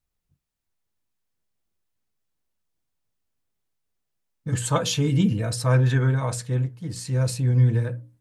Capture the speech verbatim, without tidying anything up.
Yok, sa- şey değil ya, sadece böyle askerlik değil, siyasi yönüyle